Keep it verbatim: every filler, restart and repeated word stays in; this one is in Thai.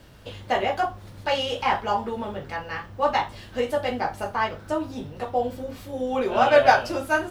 แต่เนี่ยก็ไปแอบลองดูมาเหมือนกันนะว่าแบบเฮ้ยจะเป็นแบบสไตล์แบบเจ้าหญิงกระโปรงฟูๆหรือว่าเป็นแบบชุดสั้